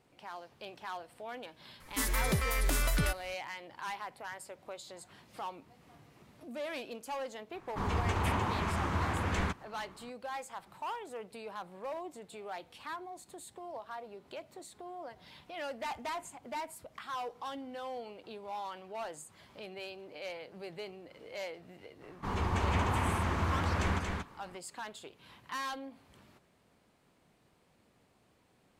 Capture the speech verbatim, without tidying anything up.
in California, and I was going to U C L A, and I had to answer questions from very intelligent people who weren't being sarcastic about, do you guys have cars, or do you have roads, or do you ride camels to school, or how do you get to school? And you know, that that's that's how unknown Iran was in the uh, within uh, the of this country. Um,